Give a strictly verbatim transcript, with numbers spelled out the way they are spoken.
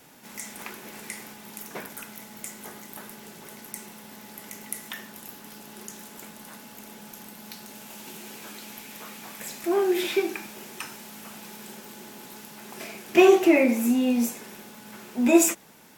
Explosion. Bakers use this